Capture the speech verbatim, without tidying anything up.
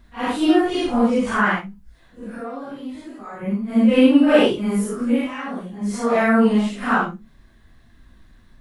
At Kima the appointed time, the girl led me into the garden and bade me wait in a secluded alley until Arowina should come.